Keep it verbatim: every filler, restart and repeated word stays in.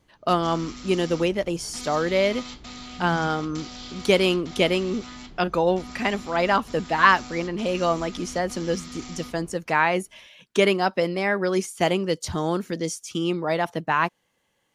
Um, you know, the way that they started, um, getting getting a goal kind of right off the bat, Brandon Hagel, and like you said, some of those d defensive guys getting up in there, really setting the tone for this team right off the bat.